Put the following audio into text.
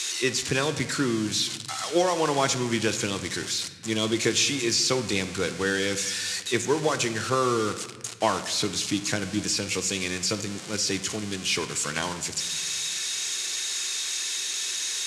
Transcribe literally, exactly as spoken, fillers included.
it's Penelope Cruz, or I want to watch a movie just Penelope Cruz, you know, because she is so damn good, where if if we're watching her arc, so to speak, kind of be the central thing, and in something, let's say, twenty minutes shorter for an hour and fifty